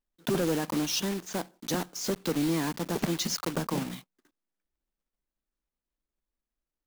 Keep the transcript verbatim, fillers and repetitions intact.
struttura della conoscenza già sottolineata da Francesco Bacone.